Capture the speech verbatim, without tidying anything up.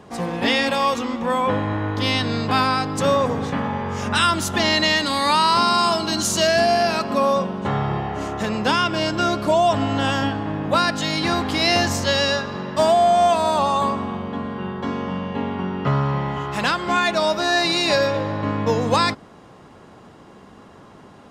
Stilettos and broken bottles, I'm spinning around in circles, and I'm in the corner watching you kiss it. Oh, and I'm right over here. Oh, I